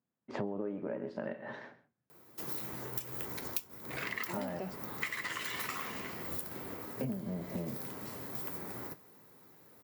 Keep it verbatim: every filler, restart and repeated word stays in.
ちょうどいいぐらいでしたね。はい。うんうんうん。